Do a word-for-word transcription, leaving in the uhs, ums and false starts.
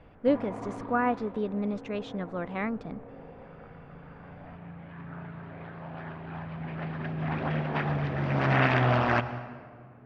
Lucas disquieted the administration of Lord Harrington.